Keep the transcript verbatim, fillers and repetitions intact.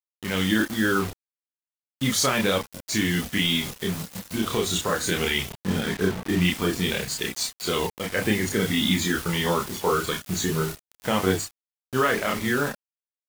you know, you're you're you've signed up to be in the closest proximity in any place in the United States. So, like, I think it's going to be easier for New York as far as like consumer confidence. You're right. Out here,